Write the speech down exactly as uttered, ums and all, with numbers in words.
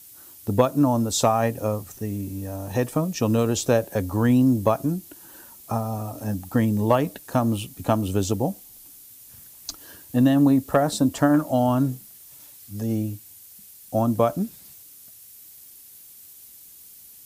the button on the side of the uh, headphones, you'll notice that a green button uh, and green light comes becomes visible. And then we press and turn on the on button.